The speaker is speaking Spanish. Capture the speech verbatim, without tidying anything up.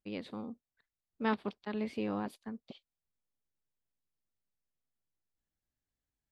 y eso me ha fortalecido bastante.